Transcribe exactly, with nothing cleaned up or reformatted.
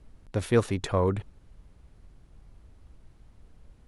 The filthy toad.